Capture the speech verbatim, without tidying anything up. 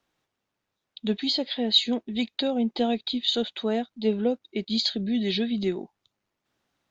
Depuis sa création, Victor Interactive Software développe et distribue des jeux vidéo.